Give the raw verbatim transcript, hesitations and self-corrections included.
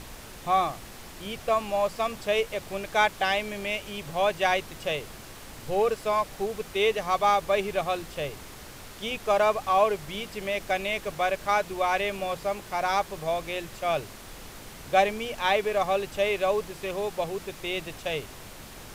हँ, ई तऽ मौसम छै एखुनका टाइममे ई भऽ जाइत छै, भोरसँ खूब तेज हवा बहि रहल छै, की करब आओर बीचमे कनेक बरखा दुआरे मौसम खराप भऽ गेल छल, गरमी आबि रहल छै रौद सेहो बहुत तेज छै।